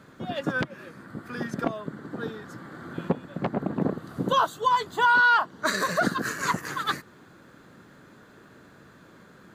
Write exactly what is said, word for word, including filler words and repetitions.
Yes. Please go, please. Boss wanker!